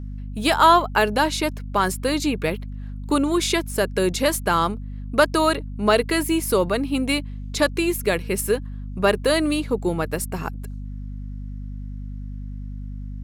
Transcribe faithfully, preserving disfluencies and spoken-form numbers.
یہِ آو ارداہ شتھ پانٛژتٲجی پٮ۪ٹھ کُنوُہ شتھ ستتٲجی ہَس تام بطور مرکزی صوبن ہٕنٛدِ چھتیس گڑھ حصہٕ برطانوی حکومتس تحت۔